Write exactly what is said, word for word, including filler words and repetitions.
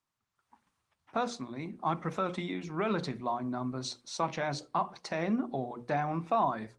Personally, I prefer to use relative line numbers such as up ten or down five.